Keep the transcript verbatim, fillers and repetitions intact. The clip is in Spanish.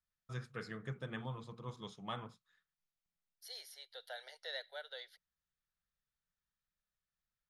de expresión que tenemos nosotros los humanos. Sí, sí, totalmente de acuerdo. Y